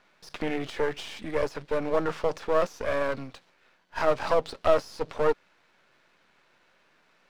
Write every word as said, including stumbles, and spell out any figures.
Community Church. You guys have been wonderful to us and have helped us support